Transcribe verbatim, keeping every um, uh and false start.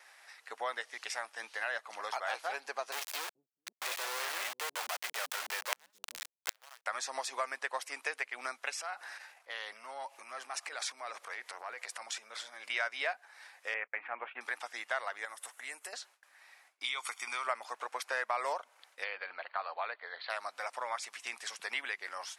que puedan decir que sean centenarias como lo es Baeza. Al Frente Patricio. También somos igualmente conscientes de que una empresa eh, no, no es más que la suma de los proyectos, ¿vale? Que estamos inmersos en el día a día, eh, pensando siempre en facilitar la vida a nuestros clientes y ofreciéndoles la mejor propuesta de valor eh, del mercado, ¿vale? Que sea de la forma más eficiente y sostenible que nos